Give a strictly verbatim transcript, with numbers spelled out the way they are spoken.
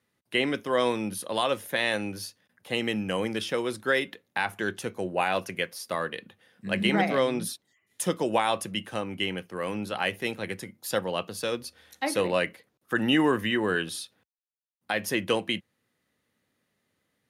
Game of Thrones, a lot of fans came in knowing the show was great after it took a while to get started. Like Game right. of Thrones took a while to become Game of Thrones, I think. Like it took several episodes. I so agree. Like for newer viewers, I'd say don't be